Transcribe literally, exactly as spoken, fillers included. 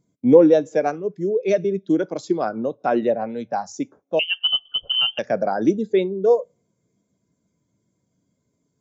non li alzeranno più e addirittura il prossimo anno taglieranno i tassi. Cosa accadrà? Li difendo